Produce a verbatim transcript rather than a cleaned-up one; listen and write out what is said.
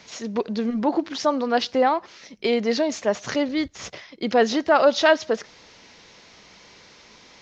c'est bo- devenu beaucoup plus simple d'en acheter un. Et des gens, ils se lassent très vite. Ils passent vite à autre chose parce que